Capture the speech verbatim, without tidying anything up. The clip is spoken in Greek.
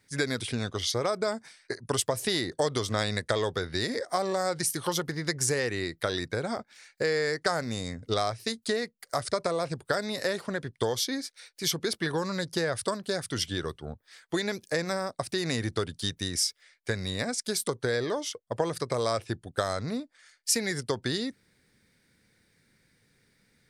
Στην ταινία του χίλια εννιακόσια σαράντα προσπαθεί όντως να είναι καλό παιδί, αλλά δυστυχώς επειδή δεν ξέρει καλύτερα, ε, κάνει λάθη και αυτά τα λάθη που κάνει έχουν επιπτώσεις τις οποίες πληγώνουν και αυτόν και αυτούς γύρω του. Που είναι ένα, αυτή είναι η ρητορική της ταινίας και στο τέλος από όλα αυτά τα λάθη που κάνει συνειδητοποιεί